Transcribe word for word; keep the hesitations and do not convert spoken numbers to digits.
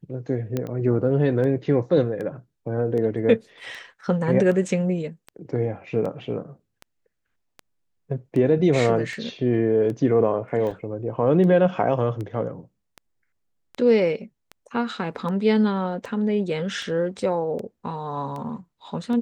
嗯，对，有有灯还能挺有氛围的，好像这个这个，哎呀，很难得的经历呀。对呀，是的，是的。那别的地是的，方是的，去济州岛还有什么地？好像那边的海好像很漂亮。对，它海旁边呢，他们的岩石叫啊、好像